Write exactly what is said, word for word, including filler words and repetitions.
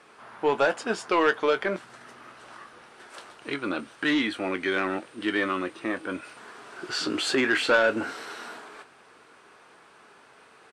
Well, that's historic looking. Even the bees want to get on, get in on the camping. Some cedar siding.